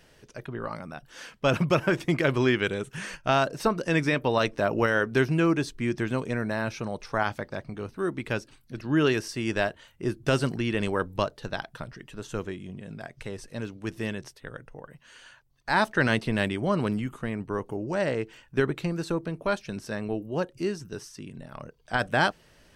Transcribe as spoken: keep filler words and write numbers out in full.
I could be wrong on that, but but I think I believe it is. Uh, some, an example like that where there's no dispute, there's no international traffic that can go through because it's really a sea that is, doesn't lead anywhere but to that country, to the Soviet Union in that case, and is within its territory. After nineteen ninety-one, when Ukraine broke away, there became this open question saying, well, what is this sea now? At that